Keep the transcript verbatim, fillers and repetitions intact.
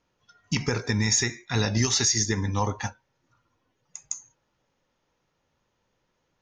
Y pertenece a la diócesis de Menorca.